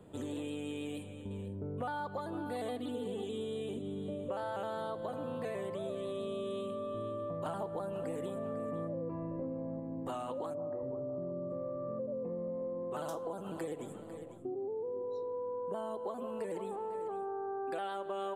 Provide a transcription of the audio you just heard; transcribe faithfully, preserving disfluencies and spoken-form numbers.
Baƙon gari, baƙon gari, baƙon gari, baƙon baƙon gari, baƙon gari, ga